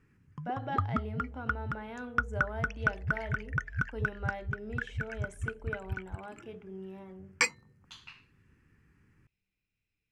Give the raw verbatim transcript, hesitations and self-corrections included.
Baba alimpa mama yangu zawadi ya gari kwenye maadhimisho ya siku ya wanawake duniani.